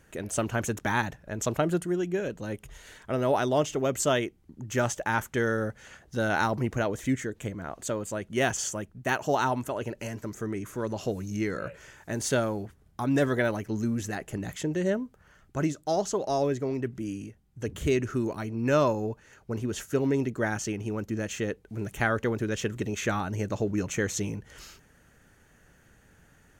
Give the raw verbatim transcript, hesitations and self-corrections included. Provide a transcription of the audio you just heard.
and sometimes it's bad, and sometimes it's really good. Like, I don't know, I launched a website just after the album he put out with Future came out. So it's like, yes, like that whole album felt like an anthem for me for the whole year. Right. And so I'm never going to like lose that connection to him. But he's also always going to be the kid who I know when he was filming Degrassi and he went through that shit, when the character went through that shit of getting shot and he had the whole wheelchair scene.